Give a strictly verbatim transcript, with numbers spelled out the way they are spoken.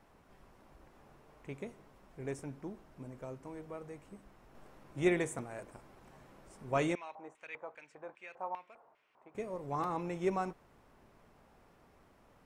ठीक है। Relation to मैं निकालता हूं एक बार, देखिए ये रिलेशन आया था, वाई एम आपने इस तरह का कंसिडर किया था वहां पर, ठीक है। और वहां हमने ये मान